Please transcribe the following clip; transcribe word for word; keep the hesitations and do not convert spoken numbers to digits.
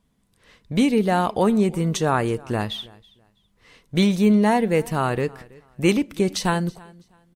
bir ila on yedinci ayetler. Bilginler ve Tarık, delip geçen